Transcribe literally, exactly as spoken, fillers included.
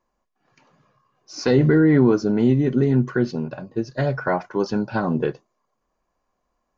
Saybury was immediately imprisoned and his aircraft was impounded.